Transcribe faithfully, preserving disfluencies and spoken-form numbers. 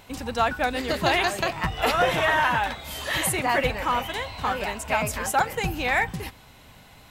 To the dog pound in your place? Oh, yeah. Oh, yeah. You seem Definitely. pretty confident. Confidence oh, yeah. counts for confident. something here.